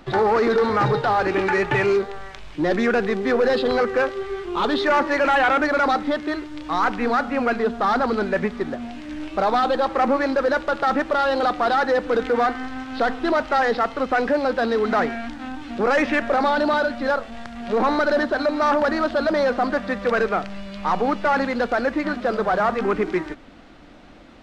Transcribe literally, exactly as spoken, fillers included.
പോയിടും അബൂ താലിബിൻ വീട്ടിൽ. നബിയുടെ ദിവ്യ ഉപദേശങ്ങൾക്ക് അവിശ്വാസികളായ അറബികളുടെ മധ്യത്തിൽ ആദ്യമാദ്യം വലിയ സ്ഥാനമൊന്നും ലഭിച്ചില്ല. പ്രവാചക പ്രഭുവിന്റെ വിലപ്പെട്ട അഭിപ്രായങ്ങളെ പരാജയപ്പെടുത്തുവാൻ ശക്തിമത്തായ ശത്രു സംഘങ്ങൾ തന്നെ ഉണ്ടായി. ഖുറൈശി പ്രമാണിമാരിൽ ചിലർ മുഹമ്മദ് നബി സല്ലല്ലാഹു അലൈഹി വസല്ലമയെ സംരക്ഷിച്ചു വരുന്ന അബൂ താലിബിന്റെ സന്നിധിയിൽ ചെന്ന് പരാതി ബോധിപ്പിച്ചു.